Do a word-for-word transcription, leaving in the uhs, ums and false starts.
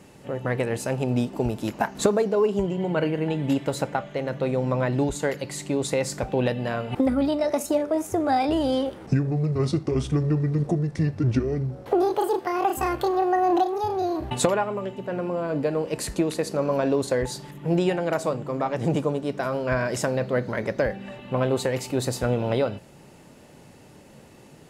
network marketers ang hindi kumikita. So by the way, hindi mo maririnig dito sa top ten na to yung mga loser excuses katulad ng nahuli na kasi ako sumali. Yung mga nasa taas lang naman ang kumikita dyan. Hindi kasi para sa akin yung mga ganyan eh. So wala kang makikita ng mga ganong excuses ng mga losers. Hindi yun ang rason kung bakit hindi kumikita ang uh, isang network marketer. Mga loser excuses lang yung mga yon.